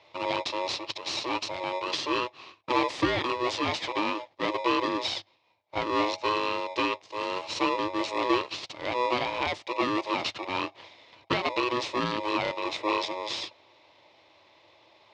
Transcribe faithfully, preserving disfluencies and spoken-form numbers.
nineteen sixty-six, I remember seeing my friend, it was yesterday, where the date is. It was the date the single was released. It might have to do with yesterday. Where the date is for various reasons.